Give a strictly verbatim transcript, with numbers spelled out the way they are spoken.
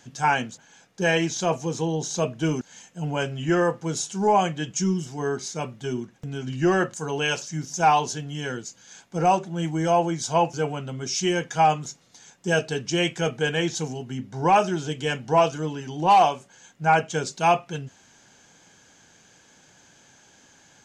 times. They stuff was all subdued. And when Europe was strong, the Jews were subdued in Europe for the last few thousand years. But ultimately, we always hope that when the Mashiach comes, that the Jacob and Esau will be brothers again, brotherly love, not just up and